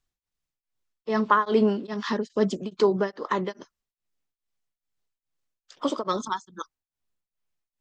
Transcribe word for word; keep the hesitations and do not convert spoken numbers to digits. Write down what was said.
Yang paling yang harus wajib dicoba tuh ada nggak? Aku suka banget sama seblak.